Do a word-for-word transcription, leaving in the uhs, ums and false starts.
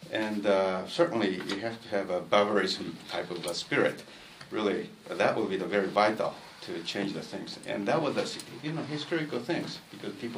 And uh, certainly you have to have a barbarism type of a spirit. Really, that will be the very vital to change the things. And that was the, you know, historical things, because people